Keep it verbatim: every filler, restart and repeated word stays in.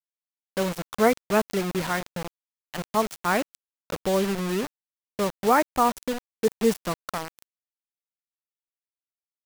There was a great rattling behind him, and Hans Huyt, a boy he knew, drove right past him with his dog cart.